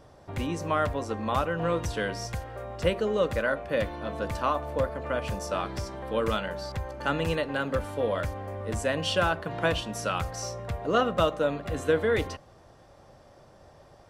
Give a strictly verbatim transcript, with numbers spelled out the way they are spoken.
these marvels of modern roadsters, take a look at our pick of the top four compression socks for runners. Coming in at number four is Zenshaw compression socks. What I love about them is they're very